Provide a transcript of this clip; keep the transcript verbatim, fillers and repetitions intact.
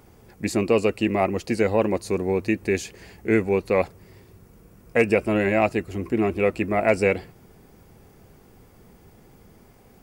Viszont az, aki már most tizenharmadszor volt itt, és ő volt a egyetlen olyan játékosunk pillanatnyilag, aki már ezer